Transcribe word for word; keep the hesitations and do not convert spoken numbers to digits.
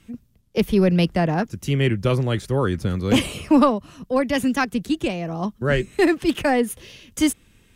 if he would make that up. It's a teammate who doesn't like Story, it sounds like. Well, or doesn't talk to Kike at all. Right. Because to